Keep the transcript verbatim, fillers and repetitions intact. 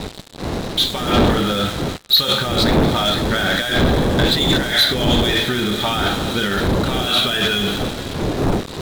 spot for the soot causing the pot to crack. I've, I've seen cracks go all the way through the pot that are caused by the